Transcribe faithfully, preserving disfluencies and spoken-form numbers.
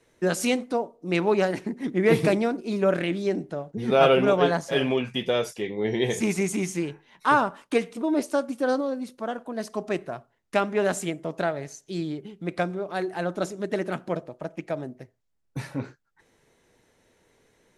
lo siento, me voy, a, me voy al cañón y lo reviento. Claro, el, el, el multitasking, muy bien. Sí, sí, sí, sí. Ah, que el tipo me está tratando de disparar con la escopeta. Cambio de asiento otra vez y me cambio al, al otro asiento, me teletransporto prácticamente.